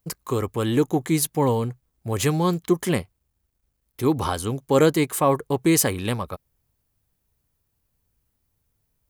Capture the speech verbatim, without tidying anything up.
करपल्ल्यो cookies पळोवन म्हजें मन तुटलें. त्यो भाजूंक परत एक फावट अपेस आयिल्लें म्हाका.